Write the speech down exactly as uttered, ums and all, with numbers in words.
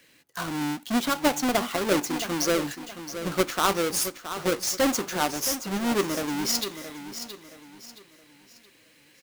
Um, can you talk about some of the highlights in terms of her travels, her extensive travels through the Middle East?